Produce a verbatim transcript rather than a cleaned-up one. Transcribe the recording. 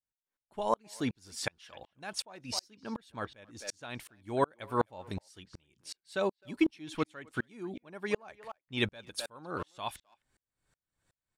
Quality sleep is essential, and that's why the Sleep Number Smart Bed is designed for your ever-evolving sleep needs. So you can choose what's right for you whenever you like. Need a bed that's firmer or softer?